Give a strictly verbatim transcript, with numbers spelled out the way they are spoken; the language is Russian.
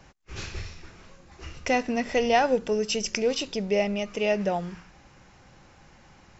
как на халяву получить ключики биометрия дом